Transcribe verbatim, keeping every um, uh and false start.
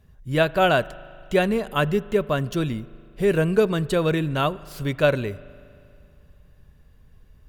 या काळात त्याने आदित्य पांचोली हे रंगमंचावरील नाव स्वीकारले.